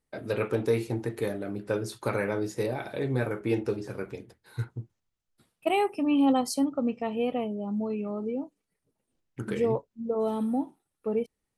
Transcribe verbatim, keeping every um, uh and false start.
De repente hay gente que a la mitad de su carrera dice, ay, me arrepiento y se arrepiente. Creo que mi relación con mi carrera es de amor y odio. Ok, Yo lo amo, por eso.